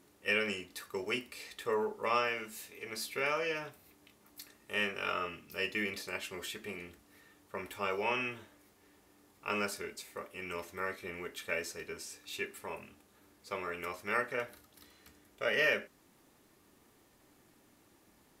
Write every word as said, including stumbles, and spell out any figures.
It only took a week to arrive in Australia, and um, they do international shipping from Taiwan, unless it's in North America, in which case they just ship from somewhere in North America. But yeah.